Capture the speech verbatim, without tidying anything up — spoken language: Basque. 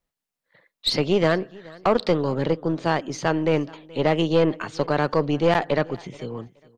Segidan, aurtengo berrikuntza izan den eragileen azokarako bidea erakutsi zigun.